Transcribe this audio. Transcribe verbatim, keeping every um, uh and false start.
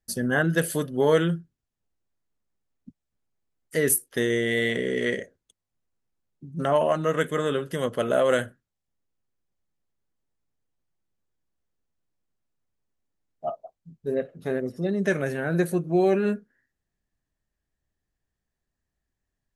Nacional de fútbol, este, no, no recuerdo la última palabra. Fede- Federación Internacional de Fútbol,